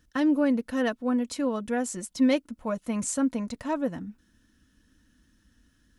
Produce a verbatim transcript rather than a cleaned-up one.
I'm going to cut up one or two old dresses to make the poor things something to cover them."